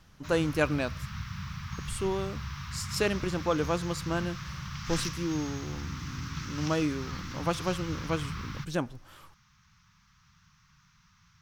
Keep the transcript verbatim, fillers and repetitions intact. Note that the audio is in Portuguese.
não tem internet. A pessoa, se disserem, por exemplo, olha, vais uma semana para um sítio no meio, vais, vais, vais, por exemplo,